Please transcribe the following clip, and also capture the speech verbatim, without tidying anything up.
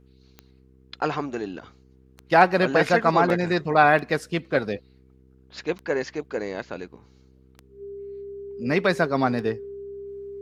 अल्हम्दुलिल्लाह। क्या करे, पैसा कमा लेने दे, थोड़ा ऐड के स्किप कर दे। स्किप करे स्किप करे यार, साले को नहीं पैसा कमाने दे।